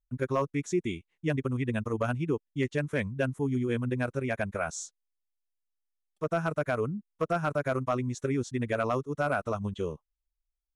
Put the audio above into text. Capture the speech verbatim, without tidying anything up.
ke Cloud Peak City, yang dipenuhi dengan perubahan hidup, Ye Chen Feng dan Fu Yuyue mendengar teriakan keras. Peta harta karun, peta harta karun paling misterius di negara Laut Utara telah muncul.